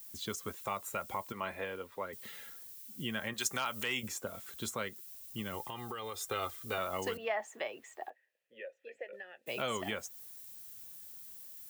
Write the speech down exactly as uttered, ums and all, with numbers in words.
It's just with thoughts that popped in my head of like, you know, and just not vague stuff, just like, you know, umbrella stuff that I would. So yes, vague stuff. Yes. You said stuff. Not vague oh, stuff. Oh, yes.